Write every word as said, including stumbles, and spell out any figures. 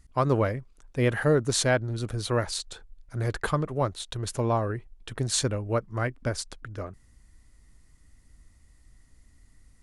On the way, they had heard the sad news of his arrest, and had come at once to Mister Lowry to consider what might best be done.